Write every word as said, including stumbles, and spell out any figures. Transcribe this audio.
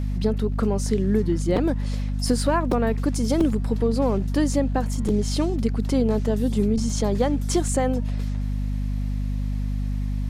bientôt commencer le deuxième. Ce soir, dans la quotidienne, nous vous proposons en deuxième partie d'émission d'écouter une interview du musicien Yann Tiersen.